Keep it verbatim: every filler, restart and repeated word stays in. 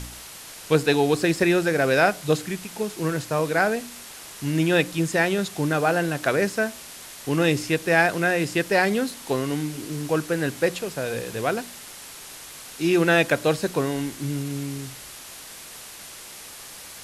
Pues digo, hubo seis heridos de gravedad, dos críticos, uno en estado grave, un niño de quince años con una bala en la cabeza, uno de diecisiete, una de diecisiete años con un, un golpe en el pecho, o sea, de, de bala, y una de catorce con un, un